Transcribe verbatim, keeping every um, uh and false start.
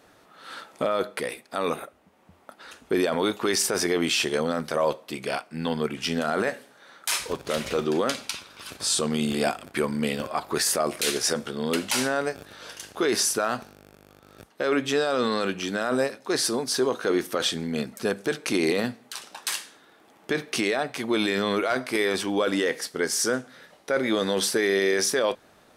Ok, allora vediamo che questa si capisce che è un'altra ottica non originale, ottantadue, somiglia più o meno a quest'altra che è sempre non originale. Questa è originale o non originale? Questo non si può capire facilmente, perché perché anche quelle non, anche su AliExpress ti arrivano queste ottiche